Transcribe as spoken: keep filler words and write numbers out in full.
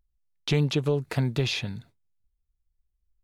Gingival condition.